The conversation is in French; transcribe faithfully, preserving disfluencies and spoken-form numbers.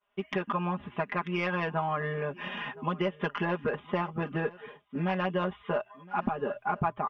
commence sa carrière dans le modeste club serbe de Mladost Apata.